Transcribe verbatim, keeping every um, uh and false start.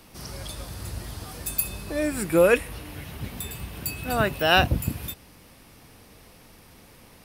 This is good. I like that.